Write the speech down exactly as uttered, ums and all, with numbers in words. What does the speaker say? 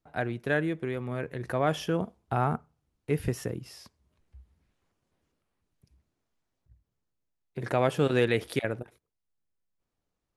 arbitrario, pero voy a mover el caballo a F seis. El caballo de la izquierda.